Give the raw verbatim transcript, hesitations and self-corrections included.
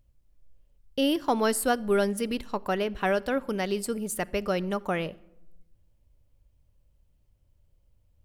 এই সময়ছোৱাক বুৰঞ্জীবিদসকলে ভাৰতৰ সোণালী যুগ হিচাপে গণ্য কৰে।